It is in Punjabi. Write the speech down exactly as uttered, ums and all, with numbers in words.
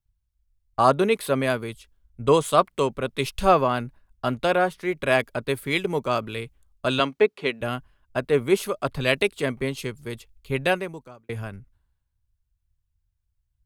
ਆਧੁਨਿਕ ਸਮਿਆਂ ਵਿੱਚ, ਦੋ ਸਭ ਤੋਂ ਪ੍ਰਤਿਸ਼ਠਾਵਾਨ ਅੰਤਰਰਾਸ਼ਟਰੀ ਟਰੈਕ ਅਤੇ ਫੀਲਡ ਮੁਕਾਬਲੇ ਓਲੰਪਿਕ ਖੇਡਾਂ ਅਤੇ ਵਿਸ਼ਵ ਅਥਲੈਟਿਕਸ ਚੈਂਪੀਅਨਸ਼ਿਪ ਵਿੱਚ ਖੇਡਾਂ ਦੇ ਮੁਕਾਬਲੇ ਹਨ।